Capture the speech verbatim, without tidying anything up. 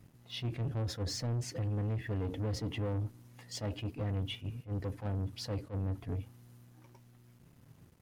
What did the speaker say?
She can also sense and manipulate residual psychic energy in the form of psychometry.